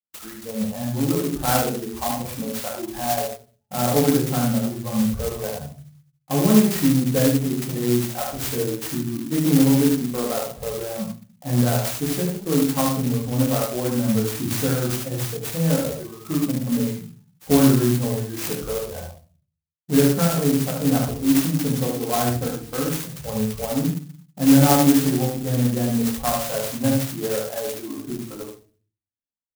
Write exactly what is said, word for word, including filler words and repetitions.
region, and we're really proud of the accomplishments that we've had uh, over the time that we've run the program. I wanted to dedicate today's episode to digging a little bit deeper about the program and uh, specifically talking with one of our board members who serves as the chair of the recruitment committee for the Regional Leadership Program. We are currently accepting applications until July thirty-first, twenty twenty, and then obviously we'll begin again this process next year as we recruit for the